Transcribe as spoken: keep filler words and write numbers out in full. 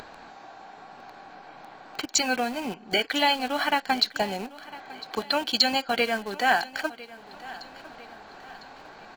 특징으로는 넥라인으로 하락한 주가는 보통 기존의 거래량보다 큰